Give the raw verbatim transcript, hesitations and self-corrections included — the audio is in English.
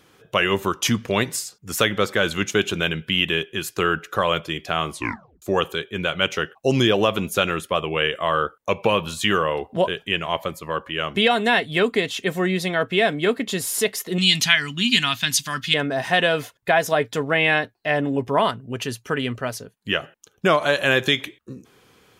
by over two points. The second best guy is Vucevic, and then Embiid is third, Karl Anthony Towns fourth in that metric. Only eleven centers, by the way, are above zero well, in offensive R P M. Beyond that, Jokic, if we're using R P M, Jokic is sixth in the entire league in offensive R P M, ahead of guys like Durant and LeBron, which is pretty impressive. Yeah. No, and I think